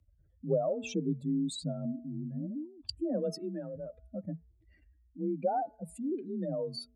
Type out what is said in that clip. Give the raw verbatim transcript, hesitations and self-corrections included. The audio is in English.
Well, should we do some email? Yeah, let's email it up. Okay. We got a few emails